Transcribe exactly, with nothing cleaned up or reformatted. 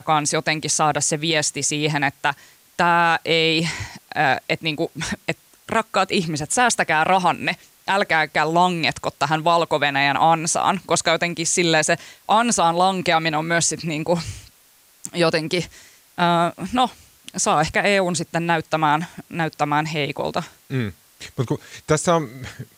kans jotenkin saada se viesti siihen, että tämä ei, että niinku, et rakkaat ihmiset, säästäkää rahanne, älkääkään langetko tähän Valko-Venäjän ansaan, koska jotenkin silleen se ansaan lankeaminen on myös sit niinku jotenkin, no saa ehkä E U:n sitten näyttämään, näyttämään heikolta. Mm. Mutta tässä on